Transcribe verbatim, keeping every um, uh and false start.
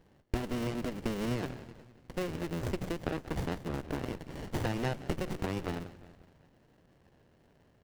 by the end of the year. four hundred sixty-five percent more time. Sign up to get Ray-Ban.